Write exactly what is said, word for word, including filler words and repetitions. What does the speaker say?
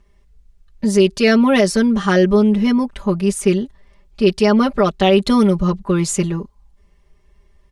যেতিয়া মোৰ এজন ভাল বন্ধুৱে মোক ঠগিছিল তেতিয়া মই প্ৰতাৰিত অনুভৱ কৰিছিলোঁ।